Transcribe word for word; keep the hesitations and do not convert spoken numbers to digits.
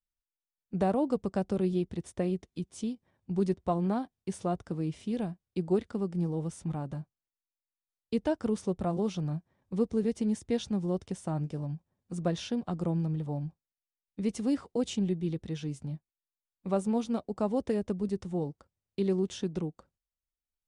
Дорога, по которой ей предстоит идти, будет полна и сладкого эфира, и горького гнилого смрада. Итак, русло проложено, вы плывете неспешно в лодке с ангелом, с большим огромным львом. Ведь вы их очень любили при жизни. Возможно, у кого-то это будет волк или лучший друг.